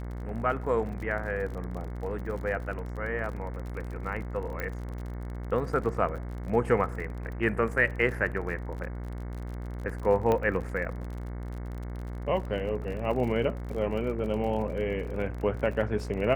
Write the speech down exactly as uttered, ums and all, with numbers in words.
En un barco es un viaje normal, puedo yo ver hasta el océano, reflexionar y todo eso. Entonces, tú sabes, mucho más simple. Y entonces esa yo voy a escoger. Escojo el océano. Ok, ok. Ah, pues mira, realmente tenemos eh, respuesta casi similar.